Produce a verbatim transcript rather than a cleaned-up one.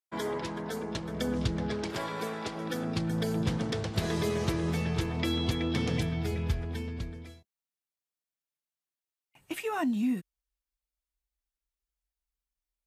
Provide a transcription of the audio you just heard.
If you are new